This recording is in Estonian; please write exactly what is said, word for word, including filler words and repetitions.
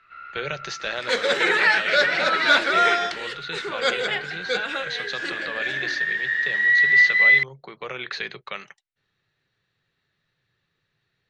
Pöörates tähelepanu hoolduses, margiseeduses, kas on sattunud avariidesse või mitte ja muud sellist saab aimu, kui korralik sõiduk on.